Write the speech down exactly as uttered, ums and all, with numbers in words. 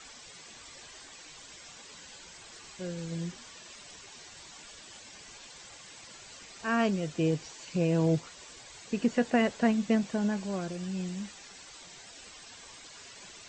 Hã. Ai, meu Deus do céu. Que que você tá tá inventando agora, menina?